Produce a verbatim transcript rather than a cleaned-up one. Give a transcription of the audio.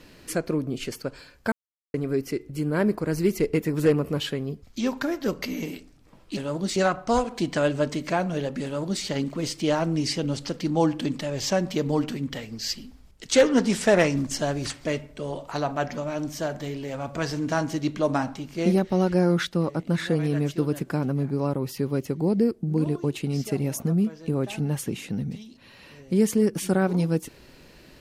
сотрудничества. Как вы оцениваете динамику развития этих взаимоотношений? Я credo che i rapporti tra il Vaticano e la Bielorussia in questi anni siano stati molto interessanti e molto intensi. C'è una differenza rispetto alla maggioranza delle rappresentanze diplomatiche. Я полагаю, что отношения между Ватиканом и Белоруссией в эти годы были очень интересными и очень насыщенными. Если сравнивать